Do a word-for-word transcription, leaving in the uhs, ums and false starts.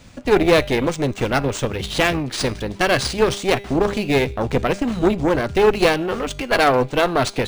La teoría que hemos mencionado sobre Shanks enfrentar a sí o sí a Kurohige, aunque parece muy buena teoría, no nos quedará otra más que